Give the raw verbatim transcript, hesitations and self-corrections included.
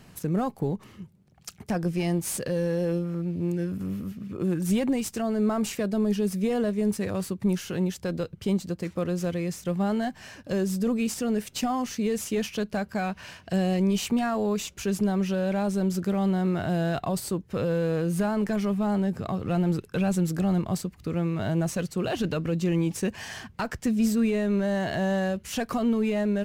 w tym roku. Tak więc yy, z jednej strony mam świadomość, że jest wiele więcej osób niż, niż te do, pięć do tej pory zarejestrowane. Yy, z drugiej strony wciąż jest jeszcze taka yy, nieśmiałość. Przyznam, że razem z gronem yy, osób yy, zaangażowanych, o, razem, razem z gronem osób, którym na sercu leży dobro dzielnicy, aktywizujemy, yy, przekonujemy,